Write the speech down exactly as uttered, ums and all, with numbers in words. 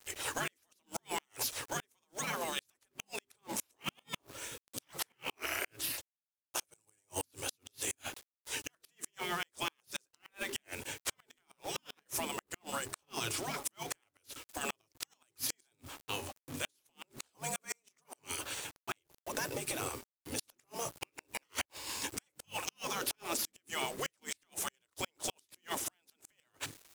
Ready for some romance, ready for the rivalries that can only come from college. I've been waiting all semester to say that. Your T V R A class is at it again, coming to you live from the Montgomery College Rockville campus for another thrilling season of this fun coming-of-age drama. Wait, will that make it a Mister Drama? They pulled all their talents to give you a weekly show for you to cling close to your friends in fear.